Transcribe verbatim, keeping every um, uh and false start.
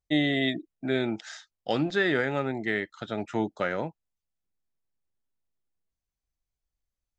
이는 언제 여행하는 게 가장 좋을까요?